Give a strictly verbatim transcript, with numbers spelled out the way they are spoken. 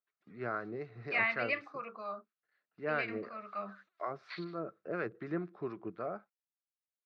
Yani Yani açar bilim mısın? kurgu. Bilim Yani kurgu. aslında evet, bilim kurgu da.